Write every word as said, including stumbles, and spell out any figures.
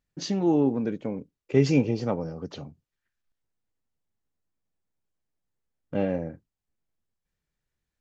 친구분들이 좀 계시긴 계시나 보네요. 그쵸? 네.